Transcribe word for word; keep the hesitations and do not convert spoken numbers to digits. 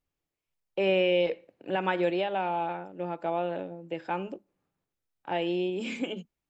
Eh, la mayoría la los acaba dejando ahí